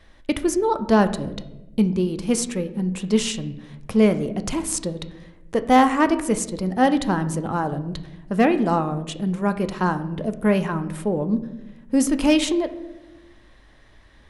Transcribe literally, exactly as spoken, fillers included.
It was not doubted, indeed history and tradition clearly attested, that there had existed in early times in Ireland a very large and rugged hound of greyhound form, whose vocation